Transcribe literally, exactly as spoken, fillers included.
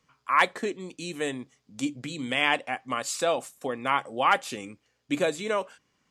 I couldn't even get, be mad at myself for not watching because, you know,